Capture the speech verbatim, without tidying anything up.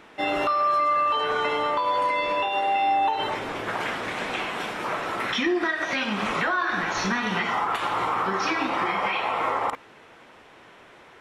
きゅうばん線ドアが閉まります。ご注意ください。